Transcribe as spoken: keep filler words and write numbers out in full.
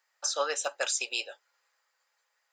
pasó desapercibido.